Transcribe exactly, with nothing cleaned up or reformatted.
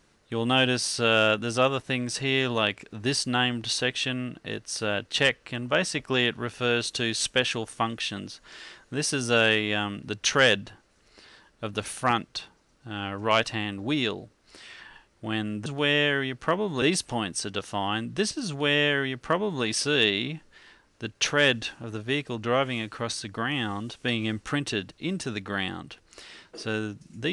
You'll notice uh, there's other things here like this named section. It's uh, check, and basically it refers to special functions. This is a um, the tread of the front uh, right hand wheel. When this is where you probably these points are defined, this is where you probably see the tread of the vehicle driving across the ground being imprinted into the ground. So these